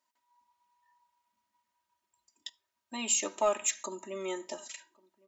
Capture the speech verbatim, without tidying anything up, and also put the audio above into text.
а еще парочку комплиментов